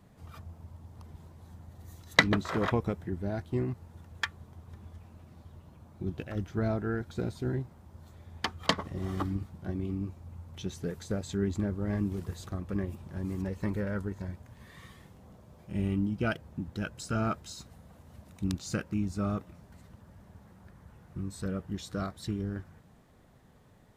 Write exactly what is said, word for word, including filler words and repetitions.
You can still hook up your vacuum with the edge router accessory, and I mean, just the accessories never end with this company. I mean, they think of everything. And you got depth stops. You can set these up. You can set up your stops here.